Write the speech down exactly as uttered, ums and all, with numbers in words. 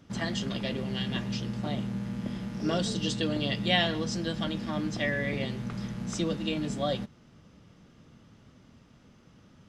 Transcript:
attention like I do when I'm actually playing. I'm mostly just doing it, yeah, listen to the funny commentary and see what the game is like.